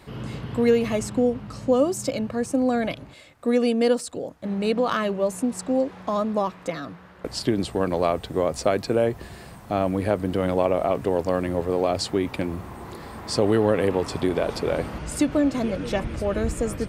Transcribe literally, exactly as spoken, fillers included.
Greeley High School closed to in-person learning. Greeley Middle School and Mabel I. Wilson School on lockdown. Students weren't allowed to go outside today. Um, we have been doing a lot of outdoor learning over the last week, and so we weren't able to do that today. Superintendent Jeff Porter says the